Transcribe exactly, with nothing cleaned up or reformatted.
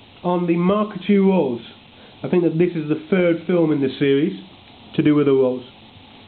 on the Marker two Rose. I think that this is the third film in this series to do with a rose.